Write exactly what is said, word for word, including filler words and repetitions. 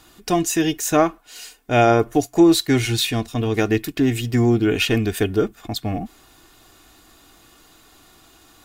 tant de séries que ça, euh, pour cause que je suis en train de regarder toutes les vidéos de la chaîne de Feldup en ce moment.